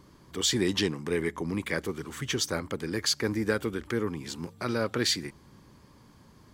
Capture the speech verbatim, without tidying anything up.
Si legge in un breve comunicato dell'ufficio stampa dell'ex candidato del peronismo alla presidenza.